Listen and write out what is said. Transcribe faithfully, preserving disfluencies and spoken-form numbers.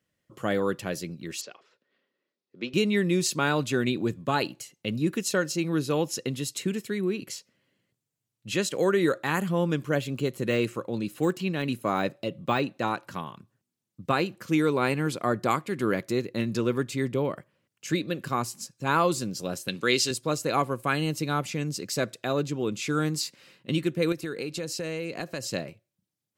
prioritizing yourself. Begin your new smile journey with Byte, and you could start seeing results in just two to three weeks. Just order your at-home impression kit today for only fourteen ninety-five at byte dot com. Byte clear aligners are doctor-directed and delivered to your door. Treatment costs thousands less than braces, plus they offer financing options, accept eligible insurance, and you could pay with your H S A, F S A.